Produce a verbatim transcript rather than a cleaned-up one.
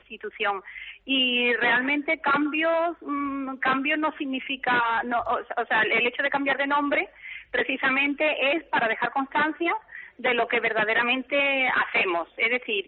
institución. Y realmente cambios, mmm, cambio no significa, no, o, o sea, el hecho de cambiar de nombre precisamente es para dejar constancia de lo que verdaderamente hacemos. Es decir,